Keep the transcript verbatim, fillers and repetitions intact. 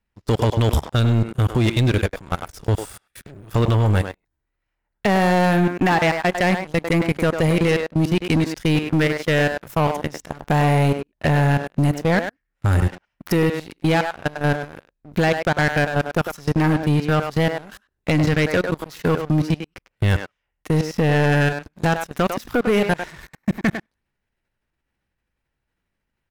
toch alsnog een, een goede indruk heb gemaakt? Of valt het nog wel mee? Uh, nou ja, uiteindelijk denk ik dat de hele muziekindustrie een beetje valt en staat bij uh, netwerk. Ah, ja. Dus ja, uh, blijkbaar uh, dachten ze, nou, die is wel gezellig. En ze weet ook nog eens veel van muziek. Ja. Dus uh, laten we dat eens proberen.